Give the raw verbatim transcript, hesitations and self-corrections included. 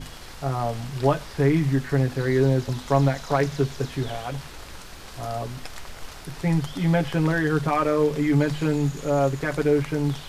um, what saves your Trinitarianism from that crisis that you had. Um, it seems you mentioned Larry Hurtado, you mentioned uh, the Cappadocians.